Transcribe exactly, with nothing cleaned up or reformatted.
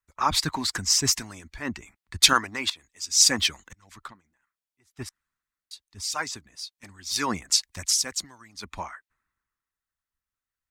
The obstacles consistently impending, determination is essential in overcoming them. It's this decisiveness and resilience that sets Marines apart.